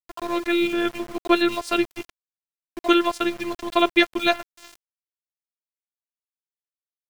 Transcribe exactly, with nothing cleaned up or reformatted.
كل المصاريف دي كل المصاريف دي مطلوب بيها كلها.